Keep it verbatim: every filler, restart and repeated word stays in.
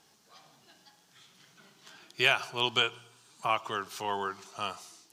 Yeah, a little bit awkward forward, huh?